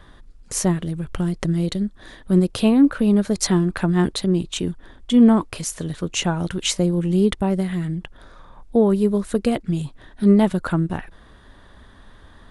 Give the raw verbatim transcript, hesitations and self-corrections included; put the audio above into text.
"Sadly," replied the maiden, "when the king and queen of the town come out to meet you, do not kiss the little child which they will lead by the hand, or you will forget me and never come back."